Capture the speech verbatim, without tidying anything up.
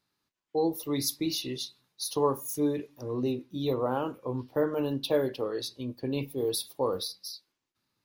All three species store food and live year-round on permanent territories in coniferous forests.